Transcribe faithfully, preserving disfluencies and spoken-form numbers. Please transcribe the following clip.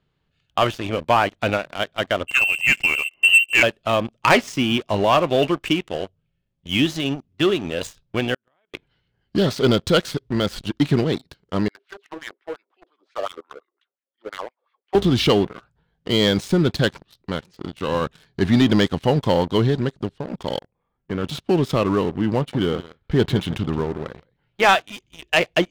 Obviously, he went by, and I, I, I got a... But um, I see a lot of older people using, doing this when they're driving. Yes, and a text message, it can wait. I mean, it's really important. Pull to the side of the road, you know, pull to the shoulder, and send the text message. Or if you need to make a phone call, go ahead and make the phone call. You know, just pull to the side of the road. We want you to pay attention to the roadway. Yeah, I, I,